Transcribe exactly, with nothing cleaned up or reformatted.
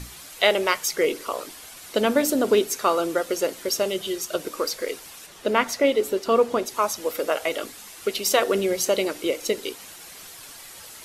and a max grade column. The numbers in the weights column represent percentages of the course grade. The max grade is the total points possible for that item, which you set when you are setting up the activity.